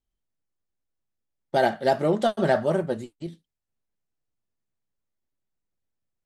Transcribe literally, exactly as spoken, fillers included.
Para, ¿la pregunta me la puedo repetir?